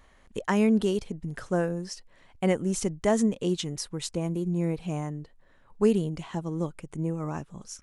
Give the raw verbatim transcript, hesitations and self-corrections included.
The iron gate had been closed, and at least a dozen agents were standing near at hand, waiting to have a look at the new arrivals.